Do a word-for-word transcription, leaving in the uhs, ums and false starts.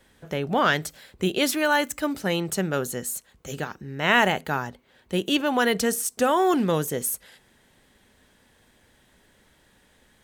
they want, the Israelites complained to Moses. They got mad at God. They even wanted to stone Moses.